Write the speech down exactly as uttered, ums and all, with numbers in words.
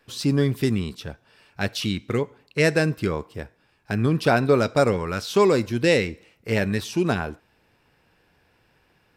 sino in Fenicia, a Cipro e ad Antiochia, annunciando la parola solo ai giudei e a nessun altro.